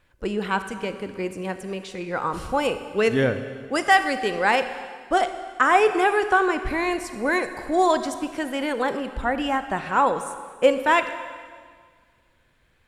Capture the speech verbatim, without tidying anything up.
But you have to get good grades and you have to make sure you're on point with yeah. with everything, right? But I never thought my parents weren't cool just because they didn't let me party at the house. In fact,